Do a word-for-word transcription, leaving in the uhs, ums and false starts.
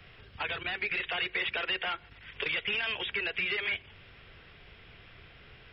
अगर मैं भी गिरफ्तारी पेश कर देता तो यकीनन उसके नतीजे में